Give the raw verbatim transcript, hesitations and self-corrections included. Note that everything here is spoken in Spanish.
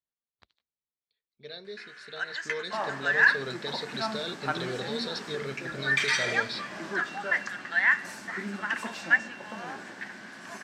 Grandes y extrañas flores temblaban sobre el terso cristal entre verdosas y repugnantes aguas.